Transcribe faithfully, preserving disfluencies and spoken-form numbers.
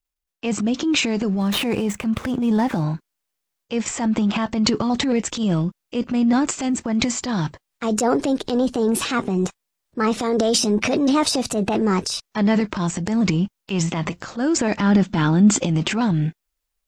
is making sure the washer is completely level. If something happened to alter its keel, it may not sense when to stop. I don't think anything's happened. My foundation couldn't have shifted that much. Another possibility is that the clothes are out of balance in the drum.